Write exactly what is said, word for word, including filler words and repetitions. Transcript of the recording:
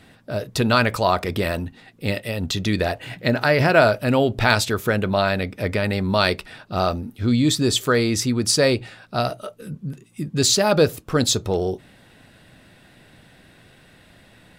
uh, to nine o'clock again and, and to do that. And I had a an old pastor friend of mine, a, a guy named Mike, um, who used this phrase. He would say, uh, the Sabbath principle